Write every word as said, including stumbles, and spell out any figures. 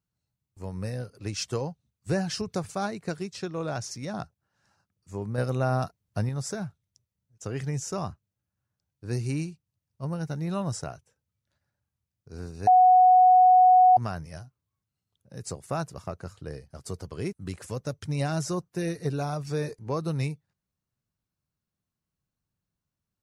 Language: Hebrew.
ואומר לאשתו, והשותפה העיקרית שלו לעשייה, ואומר לה, אני נוסע, צריך לנסוע. והיא אומרת, אני לא נוסעת. וגרמניה, צרפת ואחר כך לארצות הברית, בעקבות הפנייה הזאת אליו, בוא אדוני,